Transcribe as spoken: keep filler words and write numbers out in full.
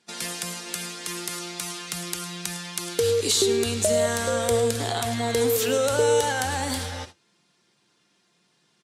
You shoot me down, I'm on the floor.